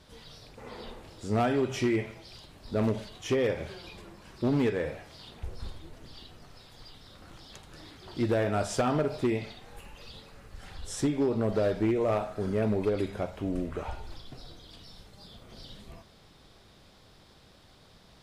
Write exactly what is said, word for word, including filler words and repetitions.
znajući da mu kćer umire i da je na samrti, sigurno da je bila u njemu velika tuga.